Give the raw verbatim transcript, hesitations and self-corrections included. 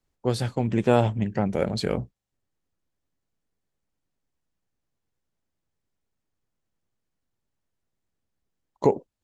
Cosas complicadas me encanta demasiado. Co-